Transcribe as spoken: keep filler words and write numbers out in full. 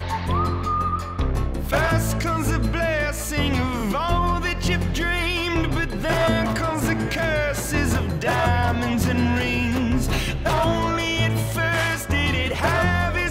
First comes the blessing of all that you've dreamed, but then comes the curses of diamonds and rings. Only